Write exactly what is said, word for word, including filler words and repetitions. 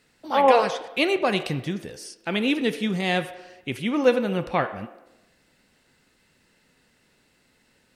Oh my oh. gosh, anybody can do this. I mean, even if you have, if you live in an apartment,